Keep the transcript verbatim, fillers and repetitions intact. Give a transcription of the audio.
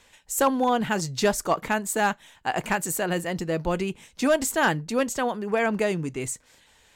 Someone has just got cancer. A cancer cell has entered their body. Do you understand? Do you understand what, where I'm going with this?